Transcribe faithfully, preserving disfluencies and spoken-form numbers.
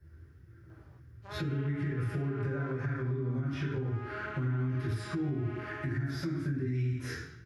so that we could afford that I would have a little Lunchable when I went to school and have something to eat.